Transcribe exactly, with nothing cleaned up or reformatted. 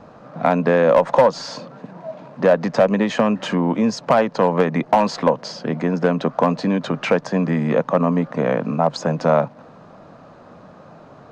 And uh, of course, their determination to, in spite of uh, the onslaught against them, to continue to threaten the economic uh, nerve center